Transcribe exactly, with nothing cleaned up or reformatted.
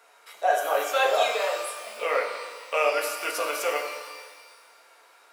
That's nice. Fuck you guys. Alright. Uh, there's, there's, so there's seven.